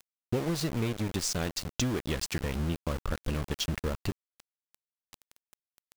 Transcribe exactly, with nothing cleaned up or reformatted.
What was it made you decide to do it yesterday? Nikolai Parthenovich interrupted.